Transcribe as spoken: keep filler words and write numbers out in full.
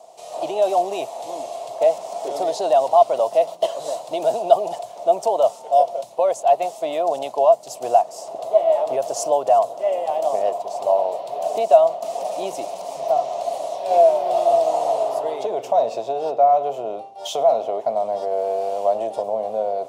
一定要用力。嗯 ，OK， 特别是两个 popper 的 ，OK， 你们能能做的。好 ，Boris, I think for you when you go up, just relax. Yeah, yeah, yeah. You have to slow down. Yeah, yeah, yeah I know. Okay, just slow. 低档 ，easy. 这个创意其实是大家就是吃饭的时候看到那个《玩具总动员》的